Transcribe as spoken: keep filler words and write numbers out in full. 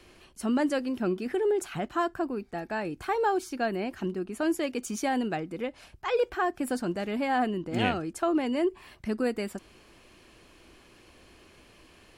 전반적인 경기 흐름을 잘 파악하고 있다가 이 타임아웃 시간에 감독이 선수에게 지시하는 말들을 빨리 파악해서 전달을 해야 하는데요. 네. 처음에는 배구에 대해서